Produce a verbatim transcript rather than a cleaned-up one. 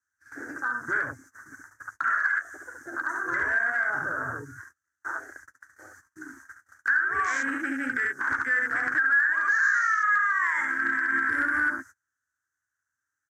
Good. Yeah. Good.